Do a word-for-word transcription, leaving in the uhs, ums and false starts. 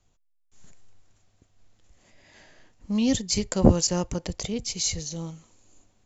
мир дикого запада третий сезон